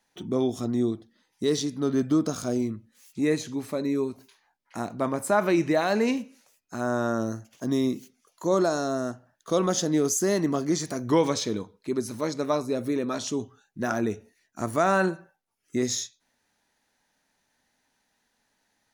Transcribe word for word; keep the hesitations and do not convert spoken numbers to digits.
ברוחניות, יש התנודדות החיים, יש גופניות. במצב האידיאלי, אני, כל, ה, כל מה שאני עושה, אני מרגיש את הגובה שלו, כי בסופו של דבר זה יביא למשהו נעלה. אבל יש